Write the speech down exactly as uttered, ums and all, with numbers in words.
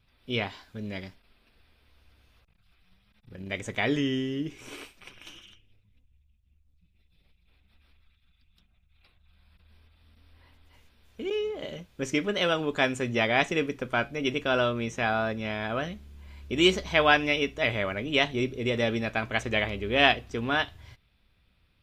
Iya, benar. Benar sekali. Iya. Meskipun emang bukan sejarah sih lebih tepatnya. Jadi kalau misalnya apa? Jadi hewannya itu eh hewan lagi ya. Jadi, jadi ada binatang prasejarahnya juga. Cuma